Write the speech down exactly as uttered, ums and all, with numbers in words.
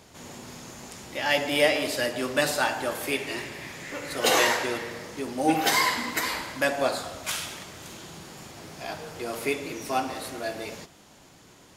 The idea is that you massage your feet, eh? So that you, you move backwards. Uh, your feet in front is ready.